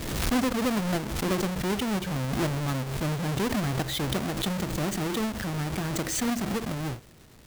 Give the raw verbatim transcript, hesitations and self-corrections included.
我哋睇嘅命令，意大利政府將會從農民、農場主同埋特殊作物種植者手中購買價值三十億美元